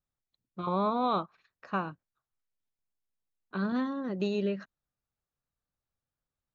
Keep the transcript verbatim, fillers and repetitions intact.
อ๋อค่ะอาดีเลยค่ะ